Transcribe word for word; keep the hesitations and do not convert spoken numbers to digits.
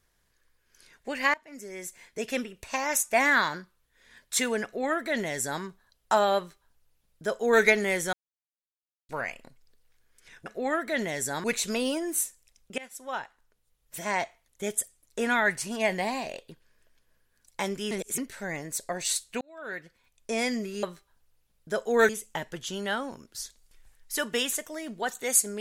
What happens is they can be passed down to an organism of the organism spring. An organism, which means, guess what? That that's in our D N A. And these imprints are stored in the, the, or these epigenomes. So basically what this means